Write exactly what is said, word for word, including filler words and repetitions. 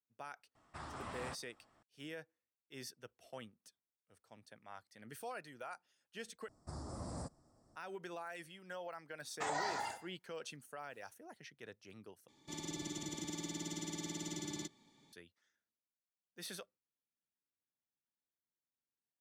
back to the basic. Here is the point of content marketing. And before I do that, just a quick... I will be live, you know what I'm going to say, with Free Coaching Friday. I feel like I should get a jingle for... See, this is...